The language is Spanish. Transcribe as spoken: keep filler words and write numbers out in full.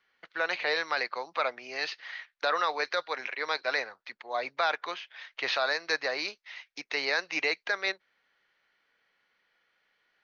Planes que hay en el malecón para mí es dar una vuelta por el río Magdalena. Tipo, hay barcos que salen desde ahí y te llevan directamente